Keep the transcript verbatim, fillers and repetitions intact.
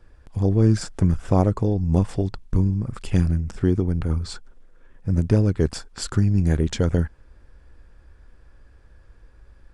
Always the methodical, muffled boom of cannon through the windows, and the delegates screaming at each other.